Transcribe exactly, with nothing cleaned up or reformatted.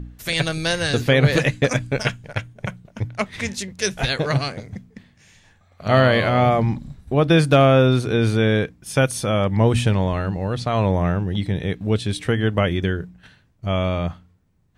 Phantom Menace. The Phantom. How could you get that wrong? All right. Um, what this does is it sets a motion alarm or a sound alarm, you can, it, which is triggered by either uh,